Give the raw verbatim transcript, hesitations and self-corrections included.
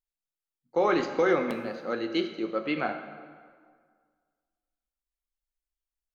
Koolist koju minnes oli tihti juba pime.